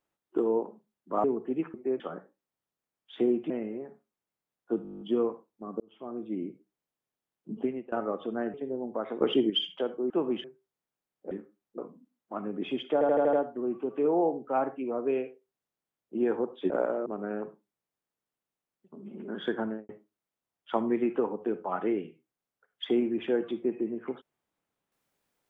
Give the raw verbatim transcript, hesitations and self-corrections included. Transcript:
তো অতিরিক্ত হয় সেইটি পূজ্য মাধব স্বামীজি তিনি তার রচনায় এবং পাশাপাশি বিশিষ্টাদ্বৈত বিষয় মানে বিশিষ্টাদ্বৈততেও ওঙ্কার কিভাবে ইয়ে হচ্ছে মানে সেখানে সম্মিলিত হতে পারে সেই বিষয়টিকে তিনি খুব